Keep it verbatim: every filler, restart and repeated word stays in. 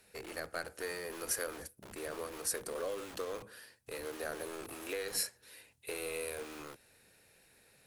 y la parte, no sé, donde, digamos, no sé, Toronto, eh, donde hablan inglés. Eh,